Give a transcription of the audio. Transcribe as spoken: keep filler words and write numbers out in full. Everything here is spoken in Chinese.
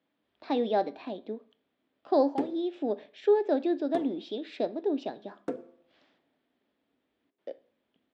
他又要的太多，口红、衣服，说走就走的旅行，什么都想要。呃，